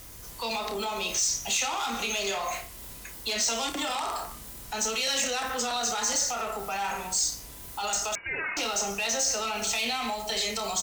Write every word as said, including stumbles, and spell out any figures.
com econòmics. Això en primer lloc. I en segon lloc, ens hauria d'ajudar a posar les bases per recuperar-nos a les persones i a les empreses que donen feina a molta gent del nostre